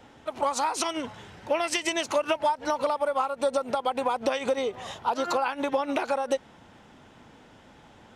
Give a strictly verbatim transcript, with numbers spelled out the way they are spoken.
प्रशासन कौन सी जिनिस कर्णपात न कला भारतीय जनता पार्टी बाध्य होकर आज कलाहांडी बंद डाकरा दे